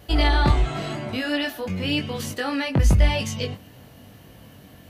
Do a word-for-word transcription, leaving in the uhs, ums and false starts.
Now, beautiful people still make mistakes. It